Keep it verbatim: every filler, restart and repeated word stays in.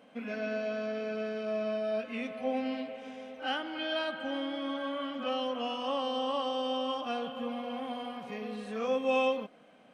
أولئكم أم لكم براءة في الزبر